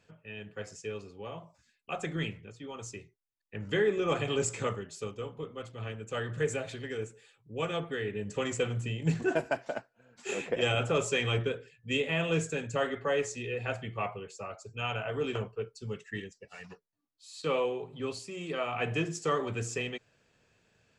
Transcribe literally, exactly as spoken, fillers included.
and price of sales as well. Lots of green. That's what you want to see. And very little analyst coverage. So don't put much behind the target price action. Look at this. One upgrade in twenty seventeen. Okay. Yeah, that's what I was saying. Like the, the analyst and target price, it has to be popular stocks. If not, I really don't put too much credence behind it. So you'll see, uh, I did start with the same